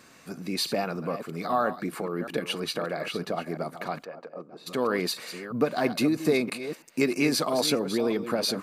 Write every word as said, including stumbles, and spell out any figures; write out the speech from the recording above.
the span of the book from the art before we potentially start actually talking about the content of the stories. But I do think it is also really impressive